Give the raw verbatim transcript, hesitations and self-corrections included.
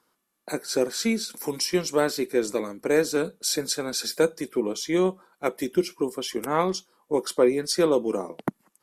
Exercix funcions bàsiques de l'empresa sense necessitar titulació, aptituds professionals o experiència laboral.